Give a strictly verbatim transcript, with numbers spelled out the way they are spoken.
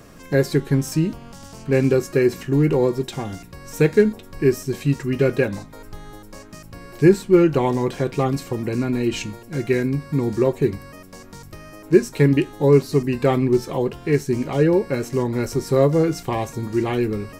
As you can see, Blender stays fluid all the time. Second is the Feed Reader demo. This will download headlines from Blender Nation, again no blocking. This can be also be done without async I O as long as the server is fast and reliable.